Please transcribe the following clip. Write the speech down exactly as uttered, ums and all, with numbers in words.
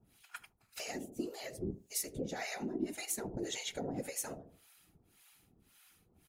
É assim mesmo. Isso aqui já é uma refeição. Quando a gente quer uma refeição